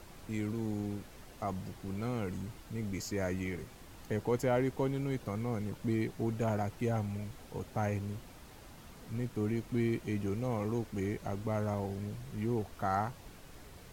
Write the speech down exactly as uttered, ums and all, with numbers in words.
irú àbùkù náà rí nígbésí ayé rẹ̀. Ẹ̀kọ́ tí a rí kọ́ nínú ìtàn náà ni pé ó dára kí a mọ ọ̀tá ẹni, nítorí pé ejò náà rò pé agbára òun yóò ká